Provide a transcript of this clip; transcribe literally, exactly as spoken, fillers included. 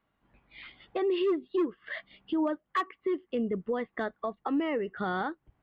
In his youth he was active in the Boy Scouts of America.